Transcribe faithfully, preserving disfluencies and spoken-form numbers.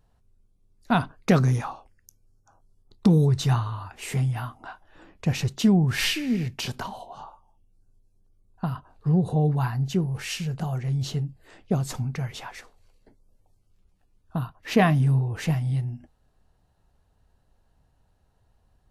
啊，这个要多加宣扬啊，这是救世之道啊！啊，如何挽救世道人心，要从这儿下手。啊，善有善因，